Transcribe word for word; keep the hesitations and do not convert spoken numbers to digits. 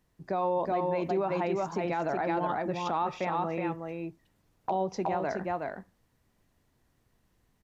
go, go like they do like a heist, do a heist together. together. I want I the want Shaw, the Shaw family, family all together. All together.